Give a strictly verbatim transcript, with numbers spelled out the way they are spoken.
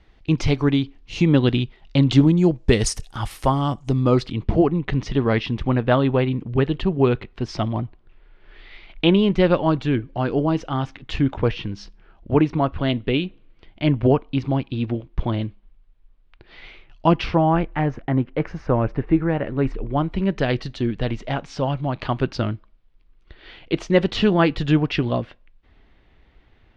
Integrity, humility, and doing your best are far the most important considerations when evaluating whether to work for someone. Any endeavor I do, I always ask two questions. What is my plan B? And what is my evil plan? I try as an exercise to figure out at least one thing a day to do that is outside my comfort zone. It's never too late to do what you love.